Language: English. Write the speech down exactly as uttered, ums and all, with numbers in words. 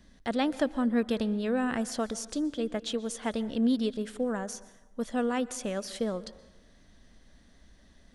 At length, upon her getting nearer, I saw distinctly that she was heading immediately for us, with her light sails filled.